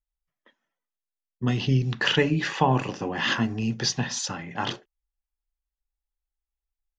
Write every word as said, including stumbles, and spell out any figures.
Mae hi'n creu ffordd o ehangu busnesau ar